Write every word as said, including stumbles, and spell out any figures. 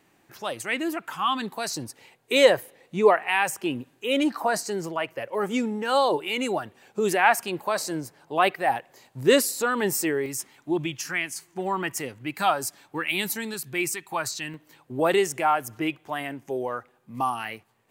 place, right? Those are common questions. If you are asking any questions like that, or if you know anyone who's asking questions like that, this sermon series will be transformative because we're answering this basic question, what is God's big plan for my